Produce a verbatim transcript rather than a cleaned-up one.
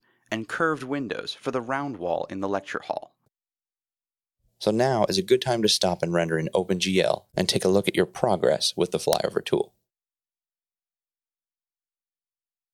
and curved windows for the round wall in the lecture hall. So now is a good time to stop and render in OpenGL and take a look at your progress with the flyover tool.